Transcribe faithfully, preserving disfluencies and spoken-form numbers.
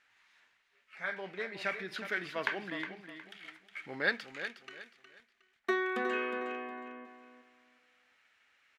Kein Problem, ich habe hier zufällig was rumliegen. Moment, Moment, Moment.